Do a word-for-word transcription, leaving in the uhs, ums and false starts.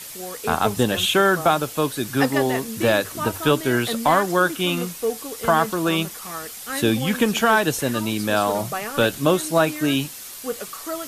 Uh, I've been assured by the folks at Google that, that the filters are working properly, so you can try to send an email, but most likely